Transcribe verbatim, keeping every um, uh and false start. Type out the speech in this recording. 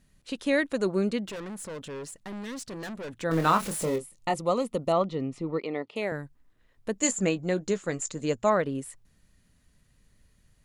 She cared for the wounded German soldiers and nursed a number of German officers, as well as the Belgians who were in her care. But this made no difference to the authorities.